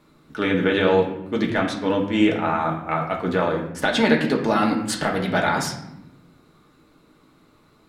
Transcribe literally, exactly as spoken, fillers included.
klient vedel, kudy kam z konopí a, a ako ďalej. Stačí mi takýto plán spraviť iba raz?